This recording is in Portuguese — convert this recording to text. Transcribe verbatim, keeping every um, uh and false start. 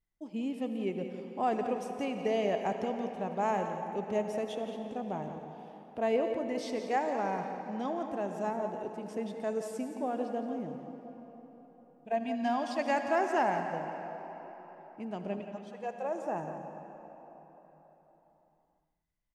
Horrível, amiga. Olha, para você ter ideia, até o meu trabalho, eu pego sete horas no trabalho. Para eu poder chegar lá não atrasada, eu tenho que sair de casa às cinco horas da manhã. Para mim não chegar atrasada. E não, para mim não chegar atrasada.